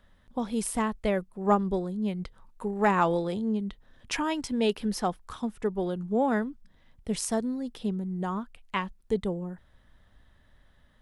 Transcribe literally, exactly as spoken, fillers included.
while he sat there grumbling and growling and trying to make himself comfortable and warm, there suddenly came a knock at the door.